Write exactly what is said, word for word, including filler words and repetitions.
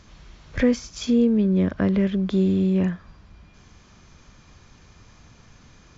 прости меня аллергия